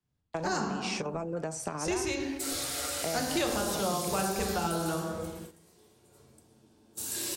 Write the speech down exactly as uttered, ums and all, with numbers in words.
Ah. Liscio, ballo da sala. Sì, sì. Eh, Anch'io faccio qualche ballo.